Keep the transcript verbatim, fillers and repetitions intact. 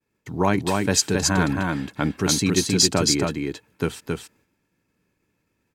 right, right festered hand, hand and proceeded, and proceeded to, study to study it. it. The, the